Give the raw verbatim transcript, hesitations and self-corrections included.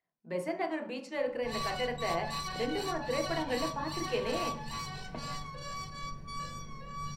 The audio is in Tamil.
பெசன்ட் நகர் பீச்ல இருக்கிற இந்த கட்டடத்தை ரெண்டு மூணு திரைப்படங்கள்ல பாத்திருக்கேனே.